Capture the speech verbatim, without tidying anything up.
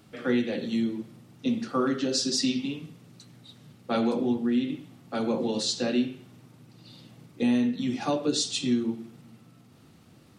I pray that you encourage us this evening by what we'll read, by what we'll study, and you help us to